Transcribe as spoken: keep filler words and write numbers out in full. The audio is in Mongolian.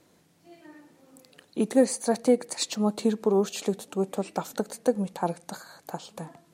Эдгээр стратеги зарчмууд хэр бүр өөрчлөгддөггүй тул давтагддаг мэт харагдах талтай.